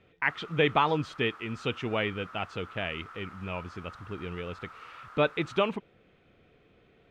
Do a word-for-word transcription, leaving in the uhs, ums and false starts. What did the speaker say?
actually they balanced it in such a way that that's okay. It, no, obviously that's completely unrealistic, but it's done from